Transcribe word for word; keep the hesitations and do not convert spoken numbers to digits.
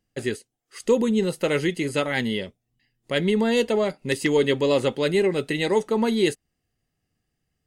чтобы не насторожить их заранее. Помимо этого, на сегодня была запланирована тренировка моей